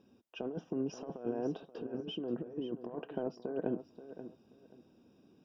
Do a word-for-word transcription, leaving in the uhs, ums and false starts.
Jonathan Sutherland, television and radio broadcaster and